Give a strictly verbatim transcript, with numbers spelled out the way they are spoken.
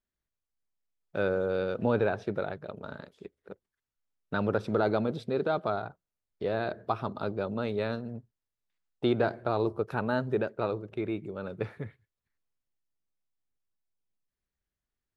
eh, moderasi beragama gitu. Nah, moderasi beragama itu sendiri itu apa? Ya, paham agama yang tidak terlalu ke kanan, tidak terlalu ke kiri, gimana tuh?